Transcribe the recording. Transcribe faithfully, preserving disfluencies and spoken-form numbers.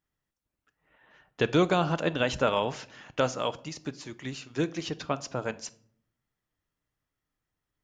Der Bürger hat ein Recht darauf, dass auch diesbezüglich wirkliche Transparenz